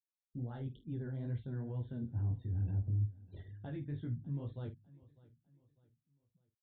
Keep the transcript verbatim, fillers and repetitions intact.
like either Anderson or Wilson. I don't see that happening. I think this would most like